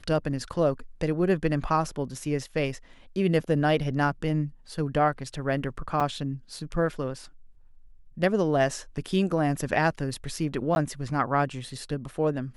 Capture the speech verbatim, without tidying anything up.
up in his cloak that it would have been impossible to see his face, even if the night had not been so dark as to render precaution superfluous. Nevertheless, the keen glance of Athos perceived at once it was not Rogers who stood before them.